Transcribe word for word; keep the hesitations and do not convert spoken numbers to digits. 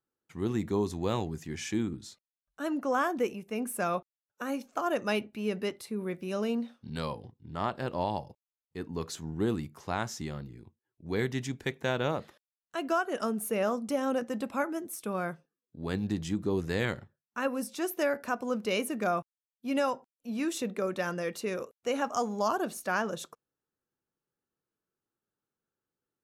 It really goes well with your shoes. I'm glad that you think so. I thought it might be a bit too revealing. No, not at all. It looks really classy on you. Where did you pick that up? I got it on sale down at the department store. When did you go there? I was just there a couple of days ago. You know, you should go down there too. They have a lot of stylish clothes.